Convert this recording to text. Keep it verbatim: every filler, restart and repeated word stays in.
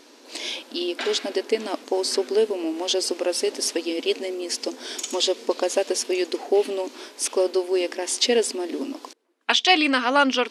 І кожна дитина по-особливому може зобразити своє рідне місто, може показати свою духовну складову якраз через малюнок. А ще Ліна Галан